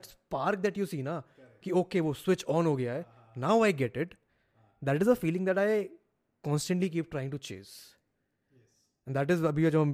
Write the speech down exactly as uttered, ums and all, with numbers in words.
spark that you see na, कि okay वो switch on हो गया है, now I get it. That is a feeling that I constantly keep trying to chase. Yes. And that is अभी जो